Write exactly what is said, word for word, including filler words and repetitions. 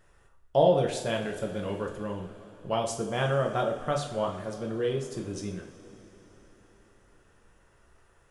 All their standards have been overthrown, whilst the banner of that oppressed one has been raised to the zenith.